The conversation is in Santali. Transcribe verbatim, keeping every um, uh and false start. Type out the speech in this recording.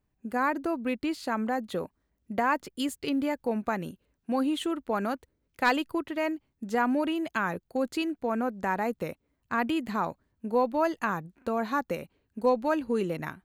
ᱜᱟᱲ ᱫᱚ British ᱥᱟᱢᱨᱟᱡᱽ, Dutch East India company, ᱢᱚᱦᱤᱥᱩᱨ ᱯᱚᱱᱚᱛ, ᱠᱟᱞᱤᱠᱚᱴ ᱨᱮᱱ ᱡᱟᱢᱳᱨᱤᱱ ᱟᱨ ᱠᱳᱪᱤᱱ ᱯᱚᱱᱚᱛ ᱫᱟᱨᱟᱭ ᱛᱮ ᱟᱹᱰᱤ ᱫᱷᱟᱣ ᱜᱚᱵᱚᱞ ᱟᱨ ᱫᱚᱲᱦᱟ ᱛᱮ ᱜᱚᱵᱚᱞ ᱦᱩᱭ ᱞᱮᱱᱟ ᱾